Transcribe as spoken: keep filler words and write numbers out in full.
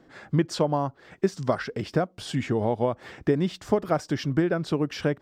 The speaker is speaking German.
Midsommar ist waschechter Psychohorror, der nicht vor drastischen Bildern zurückschreckt,